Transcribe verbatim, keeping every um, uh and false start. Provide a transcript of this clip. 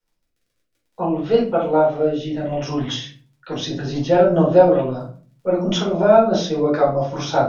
El vell parlava girant els ulls, com si desitjara no veure-la per a conservar la seua calma forçada.